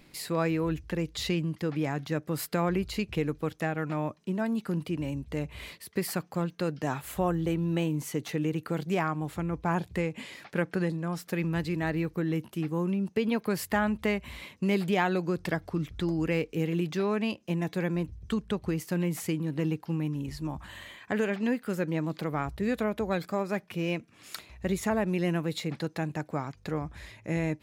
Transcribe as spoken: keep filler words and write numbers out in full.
i suoi oltre cento viaggi apostolici che lo portarono in ogni continente, spesso accolto da folle immense, ce li ricordiamo, fanno parte proprio del nostro immaginario collettivo, un impegno costante nel dialogo tra culture e religioni e naturalmente tutto questo nel segno dell'ecumenismo. Allora, noi cosa abbiamo trovato? Io ho trovato qualcosa che risale al millenovecentottantaquattro, eh,